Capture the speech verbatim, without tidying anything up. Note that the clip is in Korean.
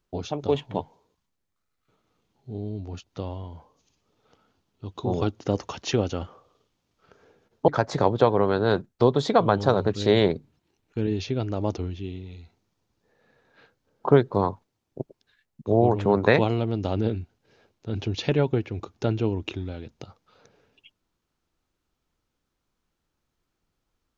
멋있다. 참고 싶어. 오, 멋있다. 야, 그거 어. 갈 때 나도 같이 가자. 어, 같이 가보자, 그러면은. 너도 시간 많잖아, 어, 그래. 그치? 그래, 시간 남아 돌지. 그러니까. 오, 그거를, 그거 좋은데? 하려면 나는, 난 좀 체력을 좀 극단적으로 길러야겠다.